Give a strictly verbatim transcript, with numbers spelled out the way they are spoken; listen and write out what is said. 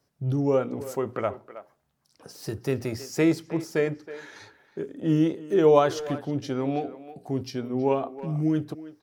do ano foi para setenta e seis por cento e eu acho que continua, continua muito